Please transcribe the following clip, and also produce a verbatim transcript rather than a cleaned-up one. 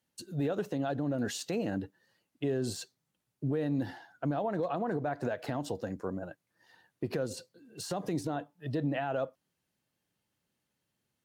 the other thing I don't understand is when, I mean, I want to go, I want to go back to that council thing for a minute, because something's not, it didn't add up